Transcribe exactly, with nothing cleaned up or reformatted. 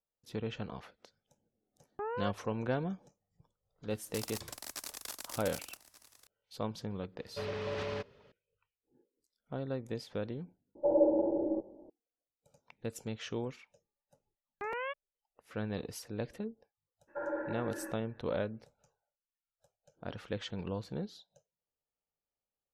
saturation of it. Now from gamma, let's take it higher, something like this. I like this value. Let's make sure Fresnel is selected. Now it's time to add a reflection glossiness.